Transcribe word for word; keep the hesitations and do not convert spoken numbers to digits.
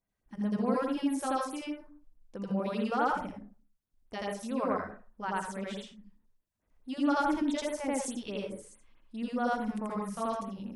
And the more he insults you, the more you love him. That's your laceration. You love him just as he is. You love him for insulting you.